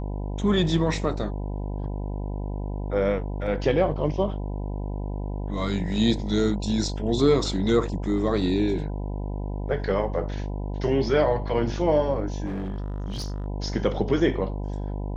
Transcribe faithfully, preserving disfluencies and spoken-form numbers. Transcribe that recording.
Tous les dimanches matins. Euh, à quelle heure, encore une fois? Bah, huit, neuf, dix, onze heures, c'est une heure qui peut varier. D'accord, bah, onze heures, encore une fois, hein, c'est juste ce que t'as proposé, quoi.